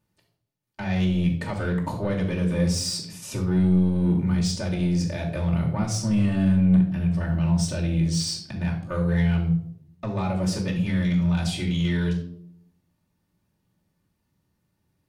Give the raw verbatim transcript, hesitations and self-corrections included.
I covered quite a bit of this through my studies at Illinois Wesleyan and environmental studies and that program. A lot of us have been hearing in the last few years